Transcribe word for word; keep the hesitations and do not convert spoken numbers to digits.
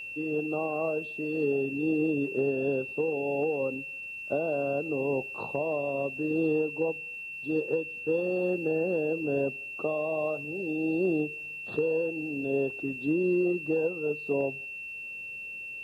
ناشيني إثون أنك خابيقب جئت فيني مبقاهي خنك جيقر صب